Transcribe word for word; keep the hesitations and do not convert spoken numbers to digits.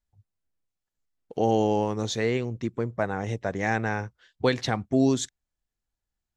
o no sé, un tipo de empanada vegetariana, o el champús.